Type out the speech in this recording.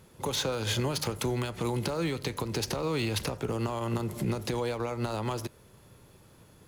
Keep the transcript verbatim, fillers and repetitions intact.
Cosas nuestras, tú me has preguntado, yo te he contestado y ya está, pero no, no, no te voy a hablar nada más. De